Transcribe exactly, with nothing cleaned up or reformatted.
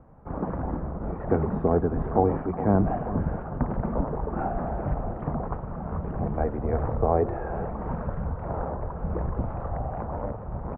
Let's go inside of this boy if we can. Or maybe the other side.